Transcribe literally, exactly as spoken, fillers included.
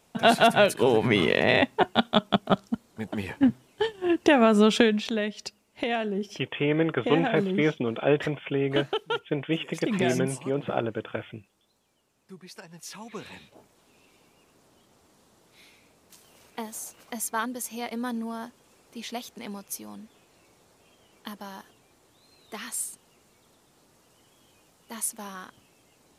Romy, ey. Mit mir. Der war so schön schlecht. Herrlich. Die Themen Gesundheitswesen Herrlich. und Altenpflege sind wichtige die Themen, die uns alle betreffen. Du bist eine Zauberin. Es, es waren bisher immer nur die schlechten Emotionen. Aber das, das war